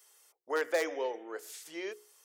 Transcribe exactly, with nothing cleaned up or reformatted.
where they will refuse